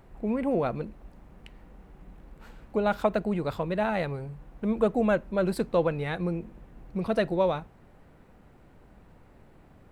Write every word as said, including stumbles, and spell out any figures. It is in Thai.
กูไม่ถูกอ่ะมันกูรักเขาแต่กูอยู่กับเขาไม่ได้อ่ะมึงแล้วกูมามารู้สึกตัววันนี้มึงมึงเข้าใจกูป่ะวะ